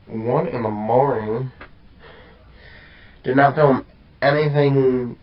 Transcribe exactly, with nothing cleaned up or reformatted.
one in the morning. Did not film anything